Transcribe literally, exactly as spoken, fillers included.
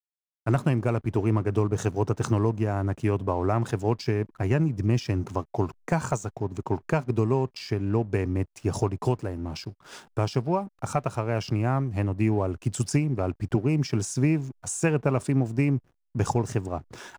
אנחנו עם גל הפיטורים הגדול בחברות הטכנולוגיה הענקיות בעולם, חברות שהיה נדמה שהן כבר כל כך חזקות וכל כך גדולות שלא באמת יכול לקרות להן משהו. והשבוע, אחת אחרי השנייה, הן הודיעו על קיצוצים ועל פיטורים של סביב עשרת אלפים עובדים בכל חברה.